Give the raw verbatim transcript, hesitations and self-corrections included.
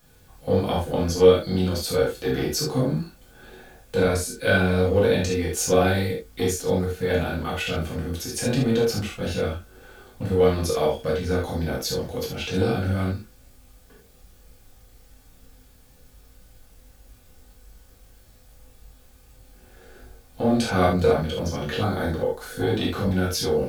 um auf unsere minus zwölf dB zu kommen. Das äh, Rode N T G zwei ist ungefähr in einem Abstand von fünfzig Zentimeter zum Sprecher und wir wollen uns auch bei dieser Kombination kurz mal Stille anhören. Und haben damit unseren Klangeindruck für die Kombination